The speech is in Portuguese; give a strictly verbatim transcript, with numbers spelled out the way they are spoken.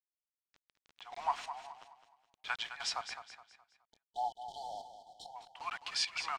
De alguma forma, já devia saber a altura que esse time